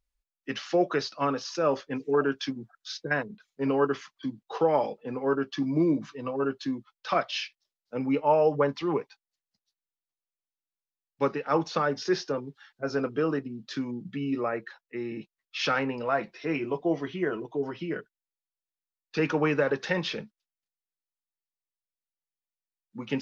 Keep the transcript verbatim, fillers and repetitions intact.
it focused on itself in order to stand, in order to crawl, in order to move, in order to touch. And we all went through it. But the outside system has an ability to be like a shining light. Hey, look over here, look over here. Take away that attention. We can